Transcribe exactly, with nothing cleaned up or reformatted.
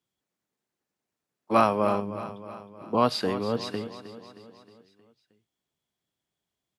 वाह वाह वाह वाह वाह, बहुत सही बहुत सही।